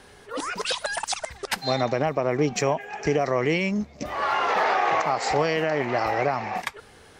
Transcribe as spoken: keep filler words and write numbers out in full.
Bueno, penal para el bicho. Tira Rolín. Afuera y la gran.